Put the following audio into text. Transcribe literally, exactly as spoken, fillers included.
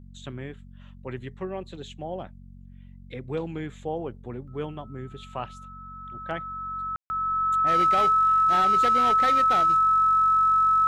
to move. But if you put it onto the smaller, it will move forward, but it will not move as fast. Okay, there we go. Um, is everyone okay with that?